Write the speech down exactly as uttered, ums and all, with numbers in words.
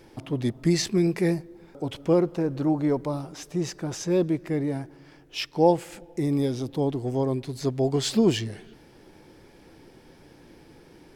Tudi pismenke odprte, drugi jo pa stiska sebi, ker je škof in je zato odgovoren tudi za bogoslužje.